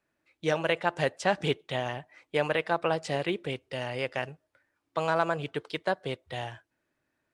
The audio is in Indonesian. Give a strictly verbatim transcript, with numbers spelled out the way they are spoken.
Yang mereka baca beda, yang mereka pelajari beda, ya kan? Pengalaman hidup kita beda.